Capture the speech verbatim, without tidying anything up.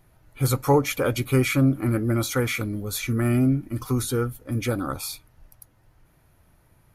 His approach to education and administration was humane, inclusive, and generous.